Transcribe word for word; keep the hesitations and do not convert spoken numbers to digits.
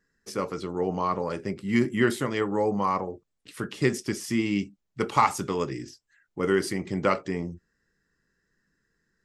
myself as a role model. I think you, you're certainly a role model for kids to see the possibilities, whether it's in conducting